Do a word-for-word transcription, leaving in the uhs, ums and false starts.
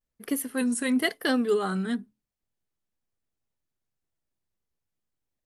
Porque você foi no seu intercâmbio lá, né?